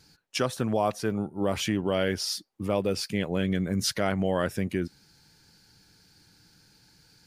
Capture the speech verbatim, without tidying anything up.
Justin Watson, Rashee Rice, Valdez Scantling, and, and Sky Moore, I think, is